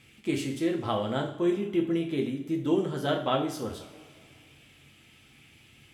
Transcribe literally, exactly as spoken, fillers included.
केशीचेर भावनान पयली टिपणी केली ती दोन हजार बावीस वर्सा.